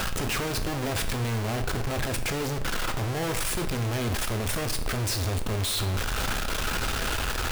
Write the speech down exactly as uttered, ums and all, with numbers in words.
The choice being left to me, I could not have chosen a more fitting mate for the first princess of Boston.